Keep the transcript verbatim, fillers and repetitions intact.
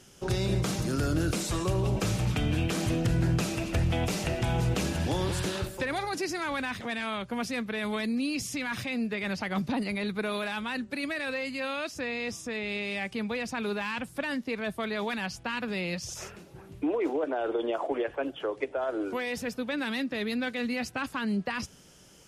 Tenemos muchísima buena, bueno, como siempre, buenísima gente que nos acompaña en el programa. El primero de ellos es eh, a quien voy a saludar, Francis Refolio. Buenas tardes. Muy buenas, doña Julia Sancho, ¿qué tal? Pues estupendamente, viendo que el día está fantástico.